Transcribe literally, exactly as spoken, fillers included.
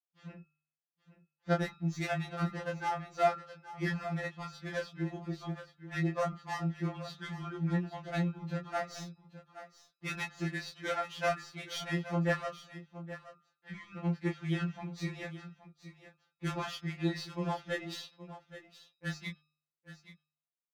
Avec poussière et dans les Namensagen, hier haben wir etwas für das Büro gesucht, eine Bandfahren für uns fünf Volumen und ein guter Preis. Der Wechsel des Türanschlags geht schnell von der Hand, Kühlen und Gefrieren funktioniert, Geräuschspiegel ist unauffällig, es gibt, es gibt